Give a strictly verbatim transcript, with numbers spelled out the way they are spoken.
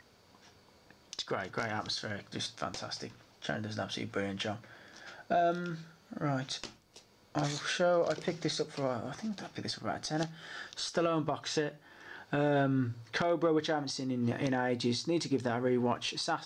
It's great, great atmospheric, just fantastic. Sharon does an absolutely brilliant job. Um, right, I'll show. I picked this up for. I think I picked this up for about a tenner. Stallone box set. Um, Cobra, which I haven't seen in in ages. Need to give that a rewatch. Assassin